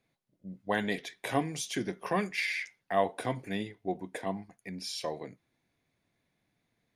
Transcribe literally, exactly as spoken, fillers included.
When it comes to the crunch, our company will become insolvent.